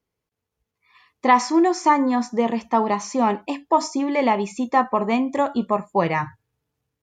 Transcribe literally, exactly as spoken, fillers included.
Tras unos años de restauración es posible la visita por dentro y por fuera.